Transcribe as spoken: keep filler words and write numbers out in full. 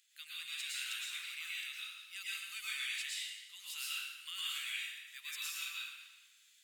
कंपनीच्या राजवटीपर्यंत या कंपनीची कंसात महागडी व्यवस्थापन